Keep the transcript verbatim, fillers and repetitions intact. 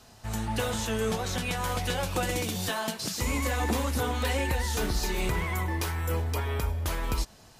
都是我想要的回答，心跳不同每个瞬息。